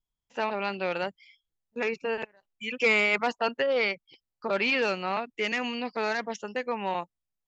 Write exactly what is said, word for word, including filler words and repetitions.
Estamos hablando, ¿verdad? Lo he visto de Brasil, que es bastante colorido, ¿no? Tiene unos colores bastante como